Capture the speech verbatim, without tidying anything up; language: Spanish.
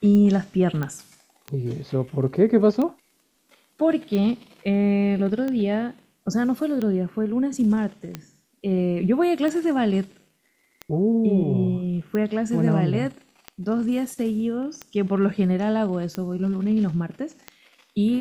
y las piernas. ¿Y eso por qué? ¿Qué pasó? Porque eh, el otro día, o sea, no fue el otro día, fue lunes y martes. Eh, yo voy a clases de ballet. Uh, y fui a clases de ballet onda. dos días seguidos, que por lo general hago eso, voy los lunes y los martes. Y